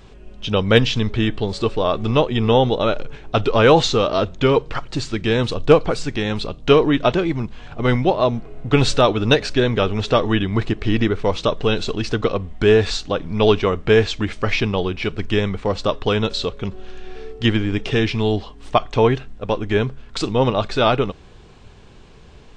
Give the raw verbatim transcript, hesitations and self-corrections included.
you know, mentioning people and stuff like that. They're not your normal. I, mean, I, I also I don't practice the games. I don't practice the games. I don't read. I don't even. I mean, what I'm going to start with the next game, guys. I'm going to start reading Wikipedia before I start playing it. So at least I've got a base like knowledge or a base refresher knowledge of the game before I start playing it. So I can give you the occasional factoid about the game. Because at the moment, like I say, I don't know.